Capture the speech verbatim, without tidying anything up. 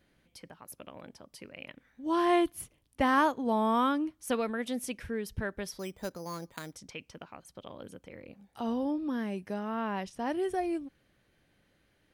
to the hospital until two a.m. What? That long? So emergency crews purposefully took a long time to take to the hospital is a theory. Oh my gosh. That is a